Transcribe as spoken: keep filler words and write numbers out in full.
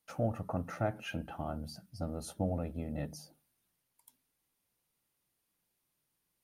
Shorter contraction times than the smaller units.